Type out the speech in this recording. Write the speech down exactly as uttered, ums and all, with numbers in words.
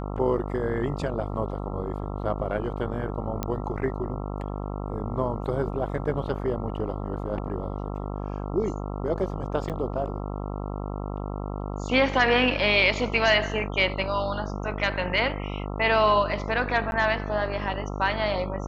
porque hinchan las notas, como dicen. O sea, para ellos tener como un buen currículum, eh, no, entonces la gente no se fía mucho de las universidades privadas aquí. Uy, veo que se me está haciendo tarde. Sí, está bien, eh, eso te iba a decir, que tengo un asunto que atender, pero espero que alguna vez pueda viajar a España y ahí me